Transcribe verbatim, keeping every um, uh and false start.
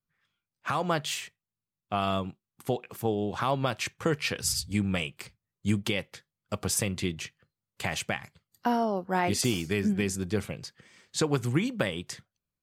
how much um for for how much purchase you make, you get a percentage cash back. Oh, right. You see, there's mm. there's the difference. So with rebate,